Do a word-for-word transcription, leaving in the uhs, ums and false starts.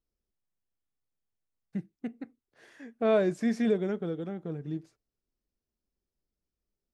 Ay, sí, sí, lo conozco, lo conozco, los clips.